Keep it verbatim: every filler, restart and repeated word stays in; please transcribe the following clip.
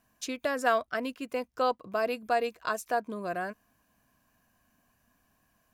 चिटां जावं आनी कितें कप बारीक बारीक आसतात न्हू घरान.